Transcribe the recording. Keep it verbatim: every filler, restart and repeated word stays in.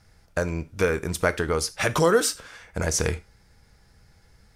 And the inspector goes, headquarters? And I say,